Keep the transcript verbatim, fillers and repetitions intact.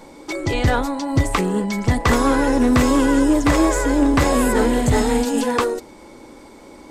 It always seems like part of me is missing, baby. Sometimes I don't